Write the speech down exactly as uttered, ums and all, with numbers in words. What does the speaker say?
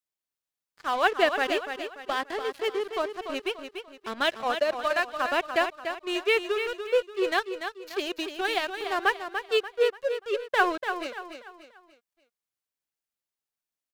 খাওয়ার ব্যাপারে বাধা নিষেধের কথা ভেবে আমার অর্ডার করা খাবারটা নিজের জন্য ঠিক কিনা সে বিষয়ে এখন আমার একটু একটু চিন্তা হচ্ছে।